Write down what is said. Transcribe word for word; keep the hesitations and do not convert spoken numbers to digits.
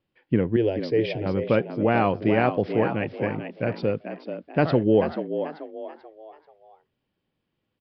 you know, relaxation, you know, relaxation of it. But of it. wow, the wow, Apple the Fortnite, Apple thing, Fortnite that's, thing. A, that's a that's a war. That's a war. That's a war.